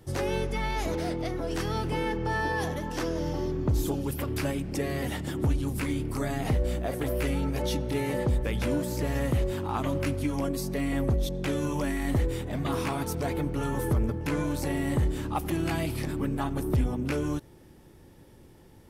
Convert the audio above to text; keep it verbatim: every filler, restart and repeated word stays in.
So if I play dead, will you regret everything that you did, that you said? I don't think you understand what you're doing, and my heart's black and blue from the bruising. I feel like when I'm with you I'm losing.